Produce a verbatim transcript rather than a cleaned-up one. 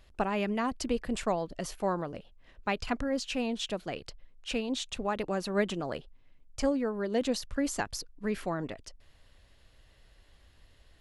But I am not to be controlled as formerly. My temper has changed of late, changed to what it was originally, till your religious precepts reformed it.